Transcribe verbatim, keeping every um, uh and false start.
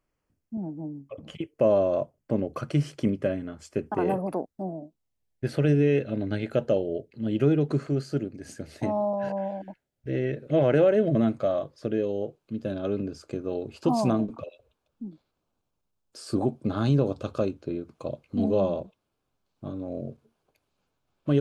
うんうん。キーパーとの駆け引きみたいなのしてあ、なるて、ほど。うん。で、それで、あの、投げ方を、まあ、いろいろ工夫するんですよあね。あ、で、まあ、我々もなんか、それを、みたいなのあるんですけど、一つなはんか、い。うん。すごく難易度が高いというか、のが、うん。あの、まあ、